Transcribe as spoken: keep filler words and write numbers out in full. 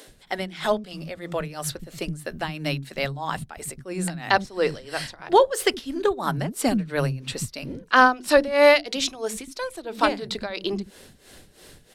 and then helping everybody else with the things that they need for their life, basically, isn't it? Absolutely, that's right. What was the Kinder one? That sounded really interesting. Um, so they're additional assistance that are funded yeah. to go into